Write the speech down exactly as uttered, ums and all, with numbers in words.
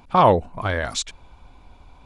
"How?" I asked.